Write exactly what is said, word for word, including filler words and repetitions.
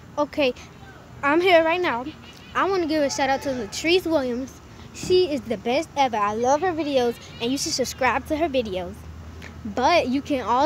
Okay, I'm here right now. I want to give a shout out to Latrice Williams. She is the best ever. I love her videos, and you should subscribe to her videos. But you can also